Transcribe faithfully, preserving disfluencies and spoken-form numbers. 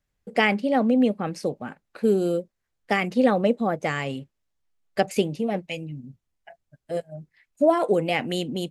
การที่เราไม่มีความสุขอ่ะคือการที่เราไม่พอใจกับสิ่งที่มันเป็นอยู่เออเพราะว่าอุ่นเนี่ยมีมี